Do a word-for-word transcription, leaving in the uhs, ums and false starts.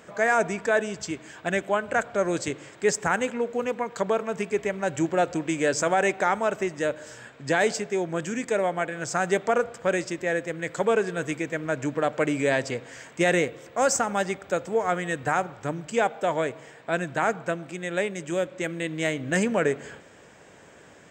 કયા અધિકારી છે અને કોન્ટ્રાક્ટરો છે કે સ્થાનિક લોકોને પણ ખબર નથી કે તેમના ઝૂંપડા તૂટી ગયા. સવારે કામ અર્થે જાય છે તેઓ મજૂરી કરવા માટે અને સાંજે પરત ફરે છે ત્યારે તેમને ખબર જ નથી કે તેમના ઝૂંપડા પડી ગયા છે. ત્યારે અસામાજિક તત્વો આવીને ધાક ધમકી આપતા હોય અને ધાક ધમકીને લઈને જો તેમને ન્યાય નહીં મળે